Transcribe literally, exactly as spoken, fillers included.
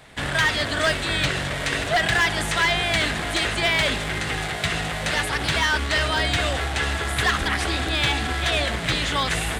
Ради других и ради своих детей я с оглядываю завтрашних дней и вижу